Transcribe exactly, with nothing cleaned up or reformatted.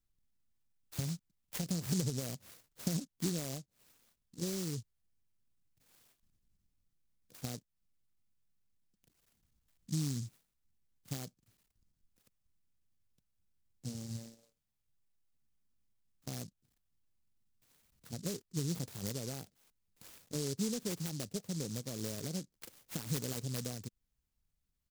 ฮะเขาทำขนมเหรอฮะจริงเหรอเออครับอืมครับอ๋อครับครับเอ้ยอย่างนี้ขอถามหน่อยแบบว่าเออพี่ไม่เคยทำแบบพวกขนมมาก่อนเลยแล้วถ้าสาเหตุอะไรทำไมแดนถึง